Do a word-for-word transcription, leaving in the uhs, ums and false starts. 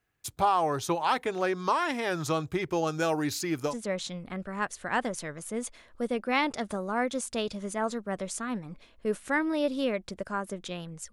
power so I can lay my hands on people and they'll receive the desertion and perhaps for other services with a grant of the large estate of his elder brother Simon, who firmly adhered to the cause of James.